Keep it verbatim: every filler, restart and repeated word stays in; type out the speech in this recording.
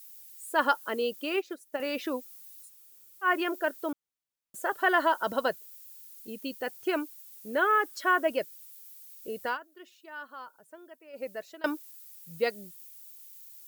सः अनेकेषु स्तरेषु कार्यं कर्तुं असफलः अभवत् इति तथ्यं न आच्छादयत्। एतादृश्याः असङ्गतेः दर्शनं व्यग्